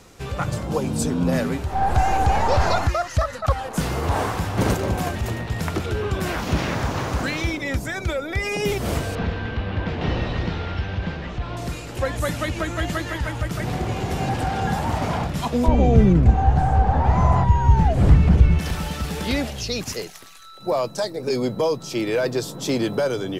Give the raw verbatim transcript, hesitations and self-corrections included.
That's way too Larry. Reed is in the lead! Break, break, break, break, break, break, break, break, break. Oh! You've cheated. Well, technically we both cheated. I just cheated better than you.